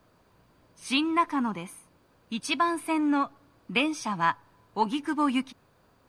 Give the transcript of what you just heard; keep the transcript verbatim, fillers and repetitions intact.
新中野です。いちばん線の電車は荻窪行き。